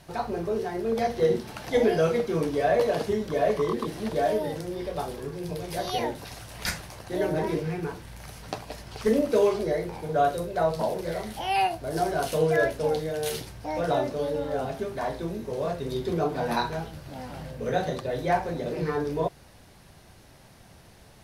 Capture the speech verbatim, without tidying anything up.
Cấp mình có này mới giá trị, chứ mình lựa cái trường dễ là thi dễ điểm gì cũng dễ thì đương nhiên cái bằng cũng không có giá trị. Cho nên phải nhìn hai mặt. Chính tôi cũng vậy, cuộc đời tôi cũng đau khổ vậy lắm. Bạn nói là tôi tôi có lần tôi ở trước đại chúng của tiền nhiệm Trung Đông Đà Lạt đó. Bữa đó thầy Tuệ Giác có dẫn hai mươi mốt